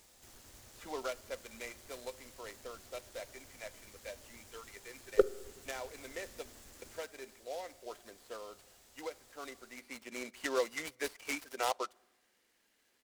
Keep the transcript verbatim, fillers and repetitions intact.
Two arrests have been made, still looking for a third suspect in connection with that June thirtieth incident. Now, in the midst of the president's law enforcement surge, U S Attorney for D C Jeanine Pirro used this case as an opportunity